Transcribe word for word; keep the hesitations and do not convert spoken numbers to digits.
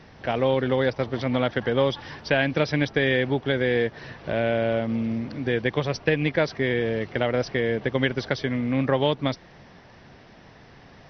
calor y luego ya estás pensando en la F P dos, o sea, entras en este bucle de, eh, de, de cosas técnicas que, que la verdad es que te conviertes casi en un robot más.